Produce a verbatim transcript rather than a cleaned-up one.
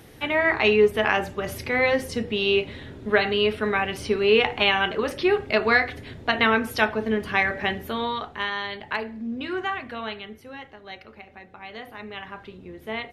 I used it as whiskers to be Remy from Ratatouille, and it was cute, it worked, but now I'm stuck with an entire pencil, and I knew that going into it, that like, okay, if I buy this, I'm gonna have to use it.